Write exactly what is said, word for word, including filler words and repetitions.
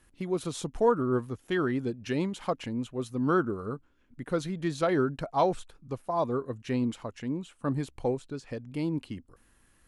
He was a supporter of the theory that James Hutchings was the murderer because he desired to oust the father of James Hutchings from his post as head gamekeeper.